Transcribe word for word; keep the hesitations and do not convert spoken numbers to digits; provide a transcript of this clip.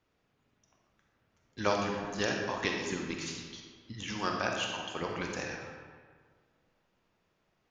Lors du mondial organisé au Mexique, il joue un match contre l'Angleterre.